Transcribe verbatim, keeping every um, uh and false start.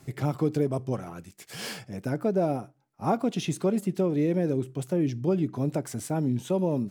kako treba poraditi. E, tako da, ako ćeš iskoristiti to vrijeme da uspostaviš bolji kontakt sa samim sobom,